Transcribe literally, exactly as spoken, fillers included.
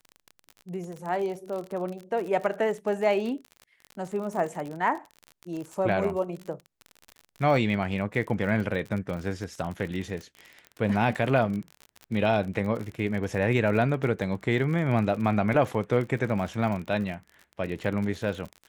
dices, ay, esto qué bonito. Y aparte después de ahí nos fuimos a desayunar y fue muy Claro. bonito. No, y me imagino que cumplieron el reto, entonces estaban felices. Pues nada, Carla, m- mira, tengo que me gustaría seguir hablando, pero tengo que irme. Manda, mándame la foto que te tomaste en la montaña para yo echarle un vistazo.